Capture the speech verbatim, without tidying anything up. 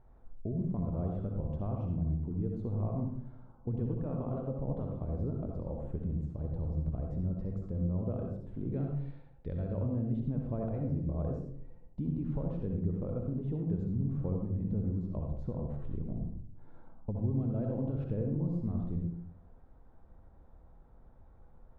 umfangreich Reportagen manipuliert zu haben und der Rückgabe aller Reporterpreise, also auch für den zweitausenddreizehner Text Der Mörder als Pfleger, der leider online nicht mehr frei einsehbar ist, dient die vollständige Veröffentlichung des nun folgenden Interviews auch zur Aufklärung. Obwohl man leider unterstellen muss, nach den